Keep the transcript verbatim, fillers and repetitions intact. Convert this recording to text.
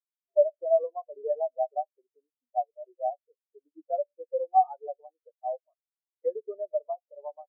તરફ કેનાલોમાં પડી રહેલા ગાબડા ખેડૂતોની ચિંતા વધારી રહ્યા છે તો બીજી તરફ ખેતરોમાં આગ લાગવાની ઘટનાઓ પણ ખેડૂતોને બરબાદ કરવામાં